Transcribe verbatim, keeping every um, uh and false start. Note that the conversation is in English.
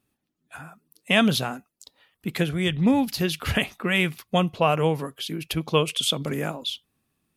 uh, Amazon because we had moved his grave one plot over because he was too close to somebody else.